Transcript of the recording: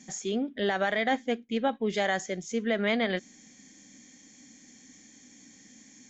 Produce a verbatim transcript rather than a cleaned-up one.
cinc, la barrera efectiva pujarà sensiblement en els